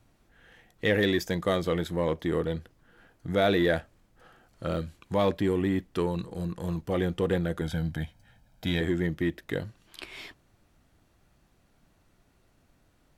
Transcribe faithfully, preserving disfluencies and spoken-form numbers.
erillisten kansallisvaltioiden väliä. Valtioliitto on, on, on paljon todennäköisempi tie hyvin pitkään.